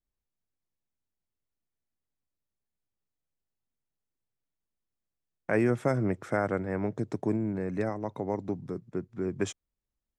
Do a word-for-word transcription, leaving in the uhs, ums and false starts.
ايوه فاهمك فعلا، هي ممكن تكون ليها علاقة برضو ب... ب... ب...